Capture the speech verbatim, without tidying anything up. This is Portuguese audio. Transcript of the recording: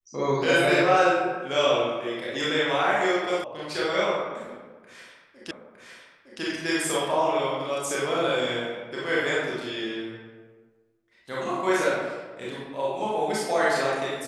Pô, o É, cara Neymar não, e ca e o Neymar e o co como que chama mesmo? Aquele que teve em São Paulo no final de semana, eh, teve um evento de de alguma coisa, eh, de alguma algum esporte lá que teve